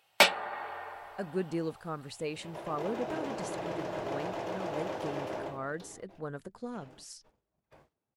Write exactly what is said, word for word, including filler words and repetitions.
A good deal of conversation followed about a disputed point in a late game of cards at one of the clubs.